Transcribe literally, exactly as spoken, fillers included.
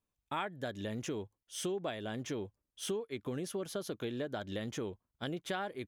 आठ दादल्यांच्यो, स बायलांच्यो, स एकुणीस वर्सां सकयल्या दादल्यांच्यो आनी चार